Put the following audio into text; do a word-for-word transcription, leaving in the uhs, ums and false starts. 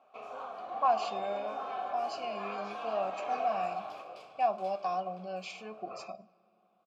化石发现于一个充满亚伯达龙的尸骨层。